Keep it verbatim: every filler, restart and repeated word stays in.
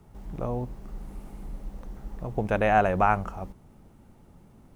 แล้วแล้วผมจะได้อะไรบ้างครับ